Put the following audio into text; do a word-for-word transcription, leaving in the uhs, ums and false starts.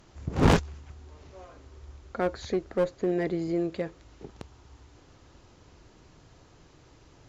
как сшить простынь на резинке